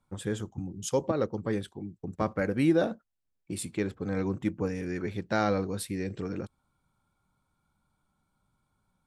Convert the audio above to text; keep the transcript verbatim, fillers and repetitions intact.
no sé, eso como en sopa, la acompañas con, con papa hervida y si quieres poner algún tipo de, de vegetal, algo así dentro de la...